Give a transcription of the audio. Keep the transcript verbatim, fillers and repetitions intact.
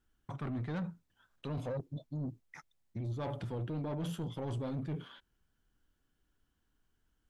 اكتر من كده. قلت لهم خلاص بقى. بالظبط، فقلت لهم بقى بصوا خلاص بقى انت